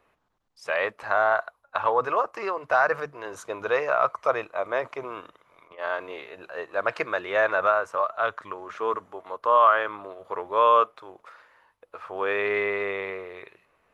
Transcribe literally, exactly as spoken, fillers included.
ساعتها هو دلوقتي وانت عارف ان اسكندرية اكتر الاماكن، يعني ال- الاماكن مليانة بقى، سواء اكل وشرب ومطاعم وخروجات و... و...